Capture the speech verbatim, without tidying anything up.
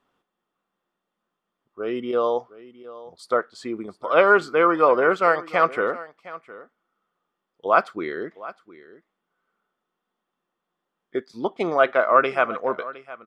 Radial. Radial. We'll start to see if we can. There's. There we go. There's our encounter. There's our encounter. Well, that's weird. Well, that's weird. It's looking like I already have an orbit.